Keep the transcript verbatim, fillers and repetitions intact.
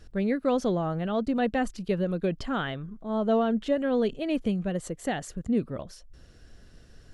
Bring your girls along and I'll do my best to give them a good time, although I'm generally anything but a success with new girls.